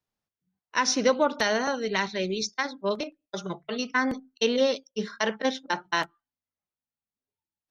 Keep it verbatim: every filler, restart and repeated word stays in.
Ha sido portada de las revistas Vogue, Cosmopolitan, Elle y Harper's Bazaar.